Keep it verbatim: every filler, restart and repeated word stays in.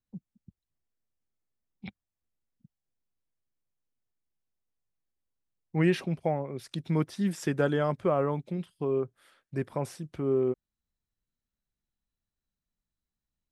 Oui, je comprends, heu, ce qui te motive, c'est d'aller un peu à l'encontre, heu, des principes, heu